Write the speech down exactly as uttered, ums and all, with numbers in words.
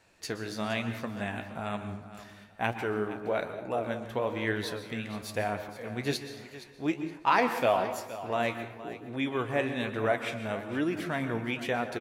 to resign from that um, after what eleven, twelve years of being on staff, and we just we I felt like we were headed in a direction of really trying to reach out to